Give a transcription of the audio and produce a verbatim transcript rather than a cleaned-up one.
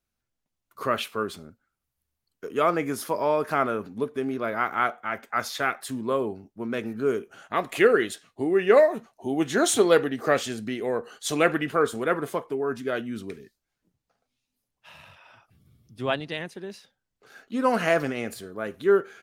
crushed person. Y'all niggas for all kind of looked at me like I I I, I shot too low with Megan Good. I'm curious, who are your who would your celebrity crushes be, or celebrity person, whatever the fuck the word you gotta use with it. Do I need to answer this? You don't have an answer. Like you're